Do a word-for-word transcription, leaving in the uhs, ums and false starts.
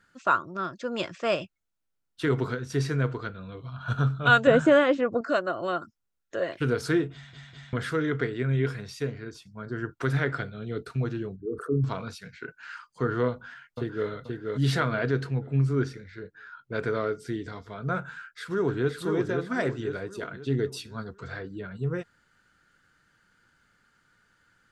房呢，就免费。这个不可，这现在不可能了吧？啊，对，现在是不可能了。对，是的，所以我说了一个北京的一个很现实的情况，就是不太可能又通过这种比如分房的形式，或者说这个这个一上来就通过工资的形式来得到自己一套房。那是不是我觉得作为在外地来讲，这个情况就不太一样，因为